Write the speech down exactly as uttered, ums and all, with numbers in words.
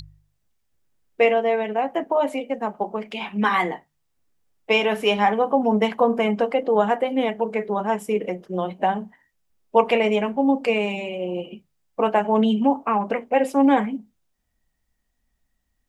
Pero de verdad te puedo decir que tampoco es que es mala. Pero si es algo como un descontento que tú vas a tener, porque tú vas a decir, "Esto no están", porque le dieron como que protagonismo a otros personajes